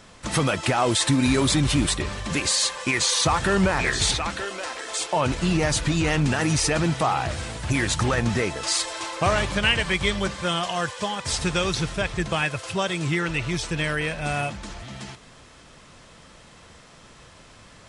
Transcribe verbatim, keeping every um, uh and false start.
From the Gow Studios in Houston, this is Soccer Matters. Soccer Matters on E S P N ninety-seven point five. Here's Glenn Davis. All right, tonight I begin with uh, our thoughts to those affected by the flooding here in the Houston area. Uh,